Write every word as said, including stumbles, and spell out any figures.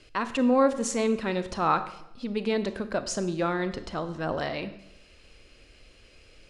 After more of the same kind of talk, he began to cook up some yarn to tell the valet.